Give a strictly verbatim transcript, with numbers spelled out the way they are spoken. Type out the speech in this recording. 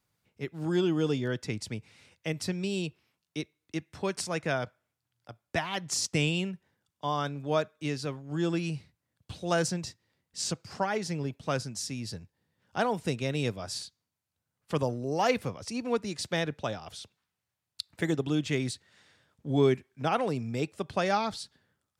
It really, really irritates me. And to me, it it puts like a a bad stain on what is a really pleasant, surprisingly pleasant season. I don't think any of us, for the life of us, even with the expanded playoffs, figured the Blue Jays would not only make the playoffs,